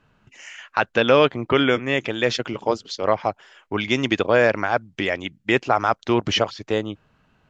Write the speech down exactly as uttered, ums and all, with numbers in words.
حتى اللي هو كان كل أمنية كان ليها شكل خاص بصراحة. والجني بيتغير معاه ب- يعني بيطلع معاه بدور بشخص تاني.